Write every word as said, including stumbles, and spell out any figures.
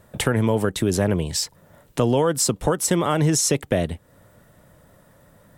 turn him over to his enemies. The Lord supports him on his sickbed.